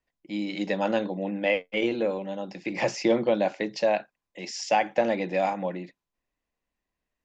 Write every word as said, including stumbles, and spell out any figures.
y, y te mandan como un mail o una notificación con la fecha exacta en la que te vas a morir.